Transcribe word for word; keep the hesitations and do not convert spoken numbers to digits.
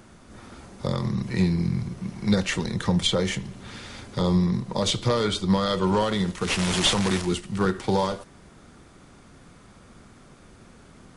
um, in naturally in conversation. Um, I suppose that my overriding impression was of somebody who was very polite.